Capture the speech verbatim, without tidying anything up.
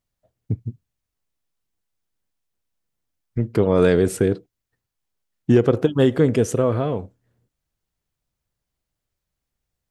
Como debe ser. Y aparte el médico, ¿en qué has trabajado?